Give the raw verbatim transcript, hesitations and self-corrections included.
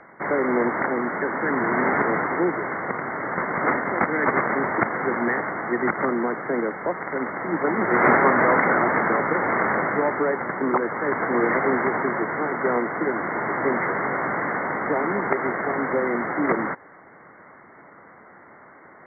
Tournament on Tiffany Google. Graduate of Matt, Yidishon Mike Sanger Fox, and Stephen, Yidishon Delta Alpha Delta, to operate simultaneously having received the high ground clearance of attention. John, Yidishon J and T and